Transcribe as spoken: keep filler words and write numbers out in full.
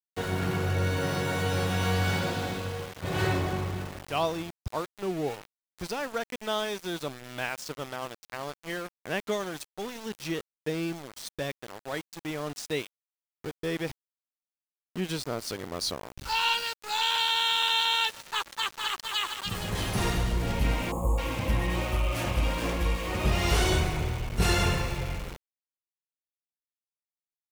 Dolly Parton Award. Because I recognize there's a massive amount of talent here, and that garners fully legit fame, respect, and a right to be on stage. But baby, you're just not singing my song.